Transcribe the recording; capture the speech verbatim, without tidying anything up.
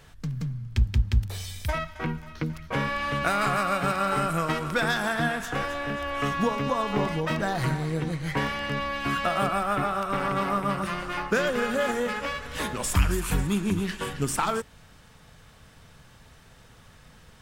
Alright. Whoa, whoa, whoa, whoa, baby. Uh, baby. No sorry for me, no sorry.